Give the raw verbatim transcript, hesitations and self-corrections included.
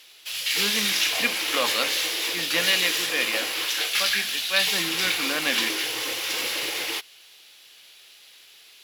Using script blockers is generally a good idea, but it requires the user to learn a bit.